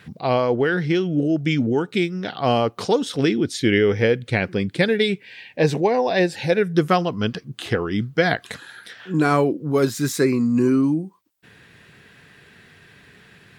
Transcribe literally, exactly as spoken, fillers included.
uh, where he will be working uh, closely with studio head Kathleen Kennedy, as well as head of development Carrie Beck. Now, was this a new